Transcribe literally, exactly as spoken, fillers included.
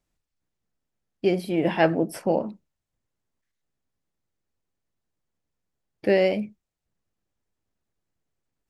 也许还不错。对。